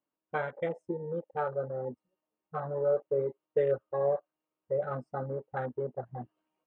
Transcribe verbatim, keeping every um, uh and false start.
هر کسی می‌تواند آن را به دلخواه به آسانی تغییر دهد.